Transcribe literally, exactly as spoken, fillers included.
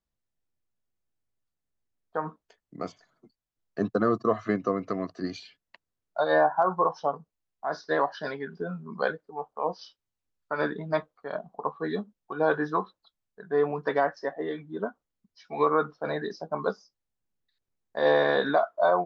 كم. بس انت ناوي تروح فين؟ طب انت ما قلتليش. آه، حابب أروح شرم. عايز تلاقي وحشاني جدا، بقالي كتير مرحتهاش. الفنادق هناك آه، خرافية، كلها ريزورت، اللي هي منتجعات سياحية كبيرة، مش مجرد فنادق سكن بس. آه لا.